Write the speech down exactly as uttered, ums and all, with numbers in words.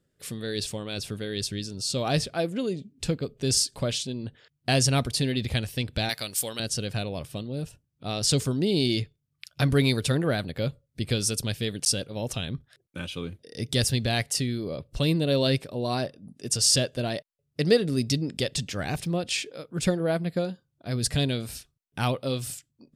from various formats for various reasons. So I, I really took this question as an opportunity to kind of think back on formats that I've had a lot of fun with. Uh, so for me, I'm bringing Return to Ravnica because that's my favorite set of all time. Naturally. It gets me back to a plane that I like a lot. It's a set that I admittedly didn't get to draft much, uh, Return to Ravnica. I was kind of out of